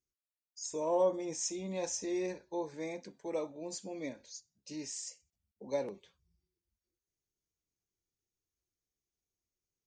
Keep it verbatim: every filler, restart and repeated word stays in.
"Só me ensine a ser o vento por alguns momentos?", disse o garoto.